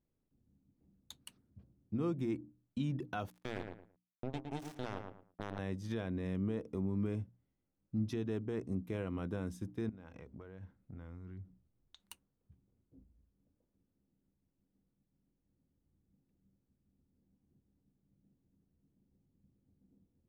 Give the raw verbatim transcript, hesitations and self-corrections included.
N'oge Eid al-Fitr, ndị Islam na Naịjirịa na-eme emume njedebe nke Ramadan site n'ekpere na nri.